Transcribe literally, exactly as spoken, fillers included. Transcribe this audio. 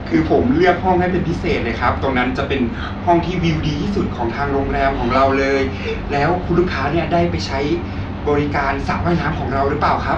คือผมเลือกห้องให้เป็นพิเศษเลยครับตรงนั้นจะเป็นห้องที่วิวดีที่สุดของทางโรงแรมของเราเลยแล้วคุณลูกค้าเนี่ยได้ไปใช้บริการสระว่ายน้ำของเราหรือเปล่าครับ